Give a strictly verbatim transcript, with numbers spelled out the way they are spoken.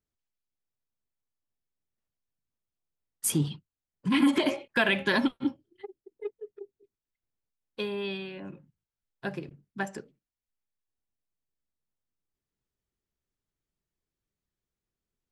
Sí, correcto. Eh, ok, vas tú.